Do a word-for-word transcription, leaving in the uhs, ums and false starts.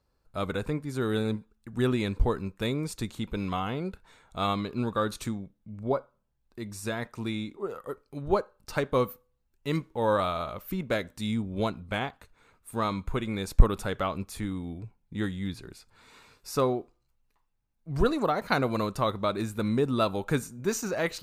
Uh, but I think these are really, really important things to keep in mind um, in regards to what exactly, or what type of imp or uh, feedback do you want back from putting this prototype out into your users. So really what I kind of want to talk about is the mid-level, because this is actually